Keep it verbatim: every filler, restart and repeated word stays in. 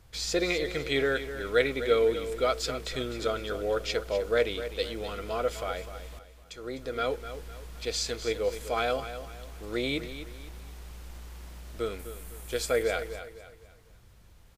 Sitting at your computer, you're ready to go, you've got some tunes on your war chip already that you want to modify. To read them out, just simply go File, Read, boom, just like that.